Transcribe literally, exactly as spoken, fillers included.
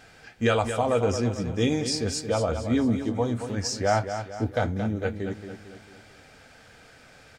E ela fala das evidências que ela viu e que vão influenciar o caminho daquele